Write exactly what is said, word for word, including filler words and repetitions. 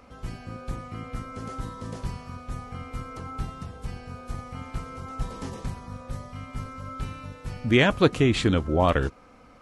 The application of water